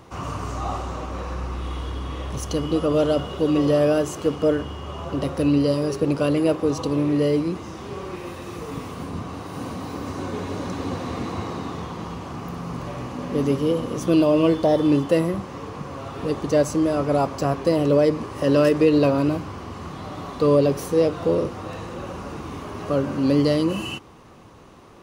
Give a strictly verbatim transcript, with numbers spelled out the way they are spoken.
Stepney cover आपको मिल जाएगा, इसके ऊपर ढक्कन मिल जाएगा, इसको निकालेंगे आपको स्टेपनी मिल जाएगी। ये देखिए इसमें नॉर्मल टायर मिलते हैं एक पचासी में। अगर आप चाहते हैं एलॉय एलॉय बेल लगाना तो अलग से आपको पर मिल जाएंगे।